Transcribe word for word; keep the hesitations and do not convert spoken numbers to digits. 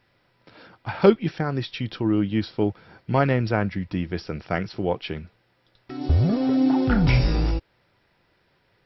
I hope you found this tutorial useful. My name's Andrew Devis and thanks for watching.